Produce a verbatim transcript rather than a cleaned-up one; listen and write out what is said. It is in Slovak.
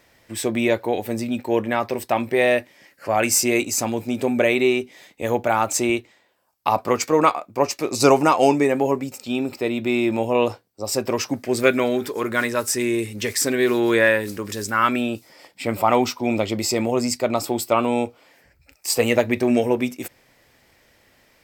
Působí jako ofenzivní koordinátor v Tampě, chválí si jej i samotný Tom Brady, jeho práci. A proč, provna, proč zrovna on by nemohl být tím, který by mohl zase trošku pozvednout organizaci Jacksonvilleu, je dobře známý všem fanouškům, takže by si je mohl získat na svou stranu. Stejně tak by to mohlo být i v